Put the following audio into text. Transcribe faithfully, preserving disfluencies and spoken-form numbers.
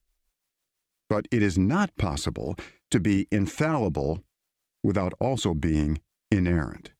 But it is not possible to be infallible without also being inerrant.